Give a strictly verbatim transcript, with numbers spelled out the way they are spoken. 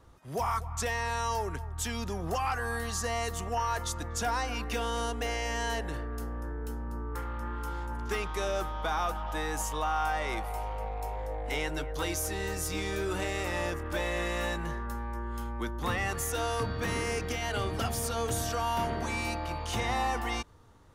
Walk down to the water's edge, watch the tide come in. Think about this life and the places you have been. With plans so big and a love so strong, we can carry